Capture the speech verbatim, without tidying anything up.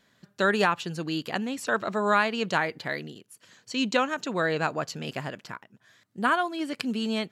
thirty options a week, and they serve a variety of dietary needs, so you don't have to worry about what to make ahead of time. Not only is it convenient,